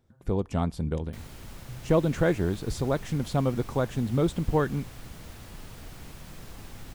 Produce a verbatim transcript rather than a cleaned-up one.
Philip Johnson Building. Sheldon Treasures, a selection of some of the collection's most important